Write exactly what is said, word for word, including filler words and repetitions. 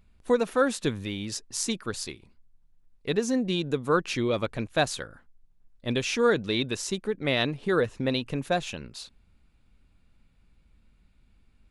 For the first of these, secrecy. It is indeed the virtue of a confessor, and assuredly the secret man heareth many confessions.